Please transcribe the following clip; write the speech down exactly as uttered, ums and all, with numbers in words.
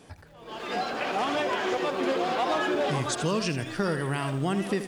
The explosion occurred around one fifteen.